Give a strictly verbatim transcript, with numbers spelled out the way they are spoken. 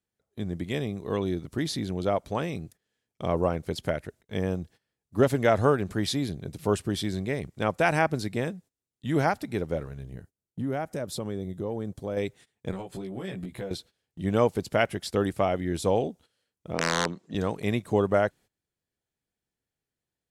in the beginning, early in the preseason, was out playing uh, Ryan Fitzpatrick. And Griffin got hurt in preseason, at the first preseason game. Now, if that happens again, you have to get a veteran in here. You have to have somebody that can go in, play, and hopefully win, because you know Fitzpatrick's thirty-five years old. Um, you know, any quarterback